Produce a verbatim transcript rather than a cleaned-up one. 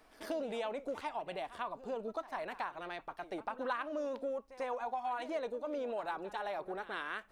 ครึ่งเดียวนี่กูแค่ออกไปแดกข้าวกับเพื่อนกูก็ใส่หน้ากากอนามัยปกติปะกูล้างมือกูเจลแอลกอฮอล์อะไรเหี้ยอะไรกูก็มีหมดอ่ะมึงจะอะไรกับกูนักหนา